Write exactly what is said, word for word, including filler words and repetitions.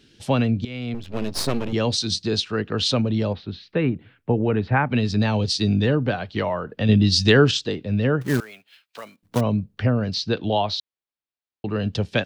fun and games when it's somebody else's district or somebody else's state. But what has happened is now it's in their backyard and it is their state, and they're hearing from from parents that lost children to fentanyl